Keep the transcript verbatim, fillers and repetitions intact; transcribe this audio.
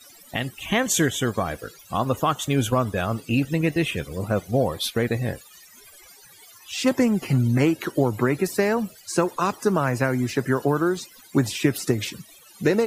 and cancer survivor. On the Fox News Rundown Evening Edition, we'll have more straight ahead. Shipping can make or break a sale, so optimize how you ship your orders with ShipStation. They make